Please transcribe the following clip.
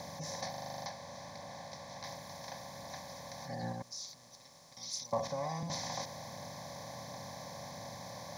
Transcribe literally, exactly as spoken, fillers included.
and slot down.